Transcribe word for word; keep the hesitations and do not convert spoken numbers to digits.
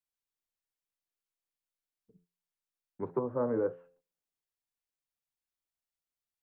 مصطفى فهمي بس.